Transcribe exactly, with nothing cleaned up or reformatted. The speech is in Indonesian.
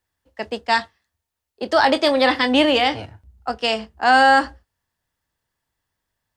ketika itu Adit yang menyerahkan diri ya. Yeah. Oke, okay, uh,